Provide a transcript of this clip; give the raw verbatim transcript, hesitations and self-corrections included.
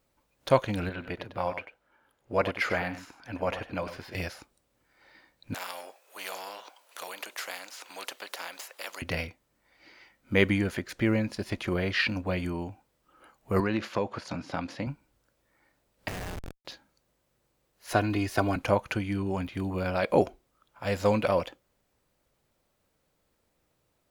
talking a little bit about what a trance and what hypnosis is. Now, we all go into trance multiple times every day. Maybe you have experienced a situation where you were really focused on something and suddenly someone talked to you and you were like, oh, I zoned out.